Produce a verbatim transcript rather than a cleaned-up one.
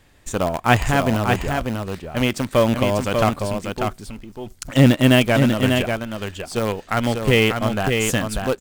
at all. I have so another I job. have another job. I made some phone I calls. Some I talked calls. to some people. I talked to some people, and and I got and, another and job. I got another job. So I'm okay so I'm on okay that sense. On that. But